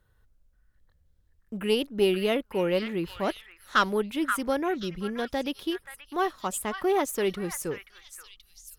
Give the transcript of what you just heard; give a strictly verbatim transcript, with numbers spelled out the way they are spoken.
Great Barrier Corel ৰীফত সামুদ্ৰিক জীৱনৰ বিভিন্নতা দেখি মই সঁচাকৈয়ে আচৰিত হৈছোঁ।